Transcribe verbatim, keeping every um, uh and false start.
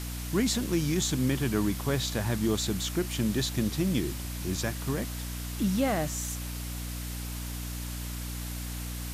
Recently you submitted a request to have your subscription discontinued. Is that correct? Yes.